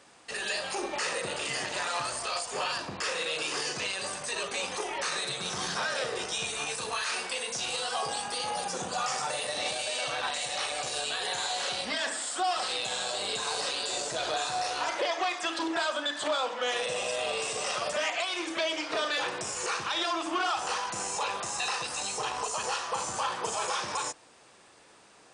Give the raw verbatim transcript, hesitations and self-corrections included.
two thousand twelve, man. That eighties baby coming. Iotas, what up?